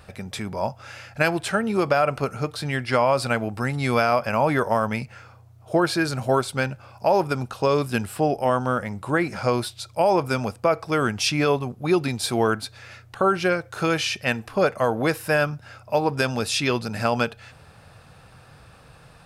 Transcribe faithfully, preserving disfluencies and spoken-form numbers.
in Tubal. And I will turn you about and put hooks in your jaws, and I will bring you out and all your army, horses and horsemen, all of them clothed in full armor, and great hosts, all of them with buckler and shield, wielding swords. Persia, Cush, and Put are with them, all of them with shields and helmet.